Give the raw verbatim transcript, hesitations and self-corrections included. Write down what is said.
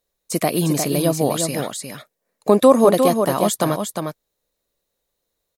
sitä ihmisille jo vuosia. Kun turhuudet jättää ostamatta,